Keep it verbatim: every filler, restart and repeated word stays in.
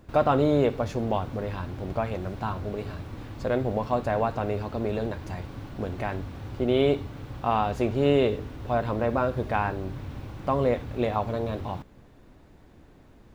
ก็ตอนที่ประชุมบอร์ดบริหารผมก็เห็นน้ำตาของผู้บริหารฉะนั้นผมก็เข้าใจว่าตอนนี้เขาก็มีเรื่องหนักใจเหมือนกันทีนี้สิ่งที่พอจะทำได้บ้างคือการต้องเลย์เอาพนักงานออก